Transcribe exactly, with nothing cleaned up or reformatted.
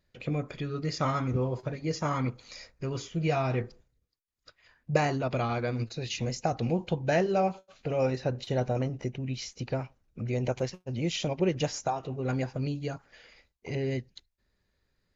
perché mo è il periodo d'esami, devo fare gli esami, devo studiare. Bella Praga, non so se ci è mai stato, molto bella, però esageratamente turistica, è diventata esagerata. Io ci sono pure già stato con la mia famiglia, eh,